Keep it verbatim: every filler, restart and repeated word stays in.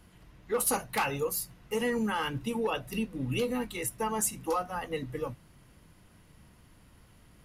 Los arcadios eran una antigua tribu griega que estaba situada en el Peloponeso.